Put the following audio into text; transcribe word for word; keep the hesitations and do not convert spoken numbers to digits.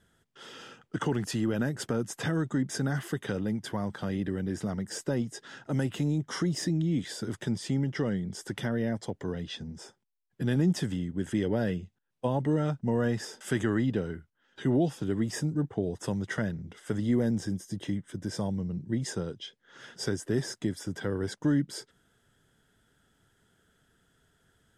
According to U N experts, terror groups in Africa linked to Al-Qaeda and Islamic State are making increasing use of consumer drones to carry out operations. In an interview with V O A, Barbara Moraes Figueiredo, who authored a recent report on the trend for the U N's Institute for Disarmament Research, says this gives the terrorist groups